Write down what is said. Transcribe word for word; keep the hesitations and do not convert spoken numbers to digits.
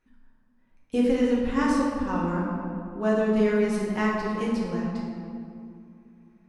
If it is a passive power, whether there is an active intellect.